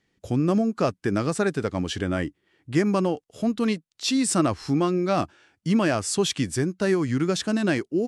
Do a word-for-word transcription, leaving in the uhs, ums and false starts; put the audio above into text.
こんなもんかって流されてたかもしれない現場の本当に小さな不満が今や組織全体を揺るがしかねない大